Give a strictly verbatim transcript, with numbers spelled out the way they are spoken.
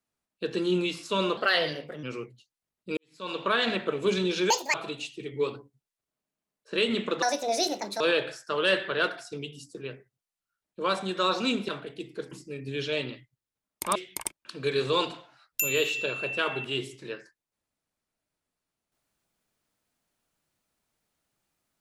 Это не инвестиционно правильные промежутки. Инвестиционно правильные, вы же не живете три-четыре года. Средняя продолжительность жизни там человека составляет порядка семидесяти лет. И вас не должны там какие-то качественные движения. Горизонт, ну, я считаю, хотя бы десять лет.